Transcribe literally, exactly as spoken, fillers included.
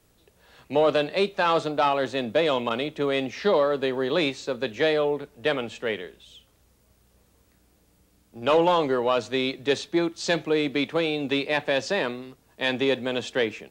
more than eight thousand dollars in bail money to ensure the release of the jailed demonstrators. No longer was the dispute simply between the F S M and the administration.